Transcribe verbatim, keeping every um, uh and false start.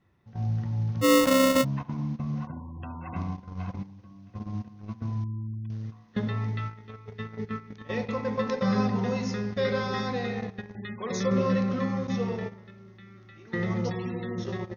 E come potevamo noi sperare, col suo amore incluso, in un mondo chiuso.